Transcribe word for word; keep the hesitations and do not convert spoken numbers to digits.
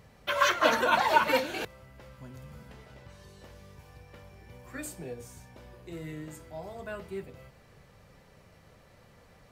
Christmas is all about giving.